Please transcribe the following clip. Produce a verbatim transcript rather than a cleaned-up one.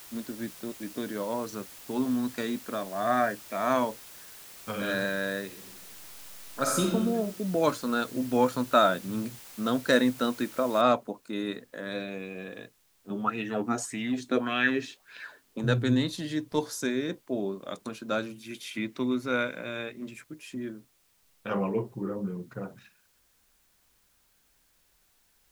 muito vitoriosa, todo mundo quer ir para lá e tal. Uhum. É, assim como o Boston, né? O Boston tá, não querem tanto ir para lá porque é uma região racista, mas independente de torcer, pô, a quantidade de títulos é, é indiscutível. É uma loucura mesmo, cara.